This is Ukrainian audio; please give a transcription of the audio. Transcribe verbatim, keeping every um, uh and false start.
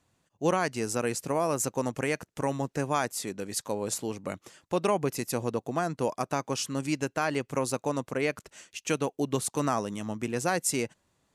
У Раді зареєстрували законопроєкт про мотивацію до військової служби. Подробиці цього документу, а також нові деталі про законопроєкт щодо удосконалення мобілізації